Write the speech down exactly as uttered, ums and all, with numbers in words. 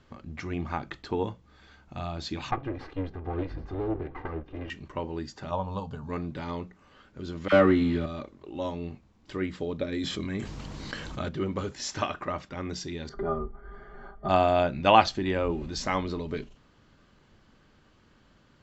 DreamHack Tour. Uh, so you'll have to excuse the voice, it's a little bit croaky, as you can probably tell. I'm a little bit run down. It was a very uh, long three, four days for me, uh, doing both the StarCraft and the C S G O. Uh, in the last video, the sound was a little bit